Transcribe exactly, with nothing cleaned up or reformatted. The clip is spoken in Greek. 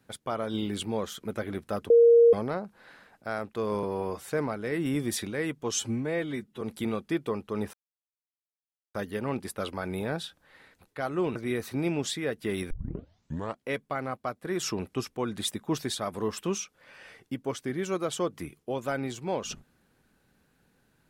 παραλληλισμός με τα γλυπτά του κανόνα. Το θέμα λέει, η είδηση λέει πως μέλη των κοινοτήτων των Ιθαγενών της Τασμανίας καλούν διεθνή μουσεία και ιδέα να επαναπατρίσουν τους πολιτιστικούς θησαυρούς τους, υποστηρίζοντας ότι ο δανεισμός